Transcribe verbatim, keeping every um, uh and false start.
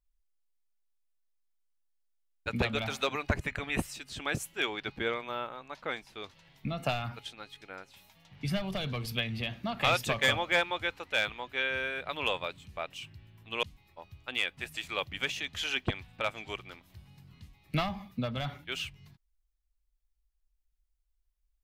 Dlatego Dobra. też dobrą taktyką jest się trzymać z tyłu i dopiero na, na końcu no ta. zaczynać grać. I znowu toybox będzie. No okej, okay, Ale spoko. czekaj, mogę, mogę to ten, mogę anulować, patrz. Anulować. O, a nie, ty jesteś w lobby, weź się krzyżykiem w prawym górnym. No, dobra. Już?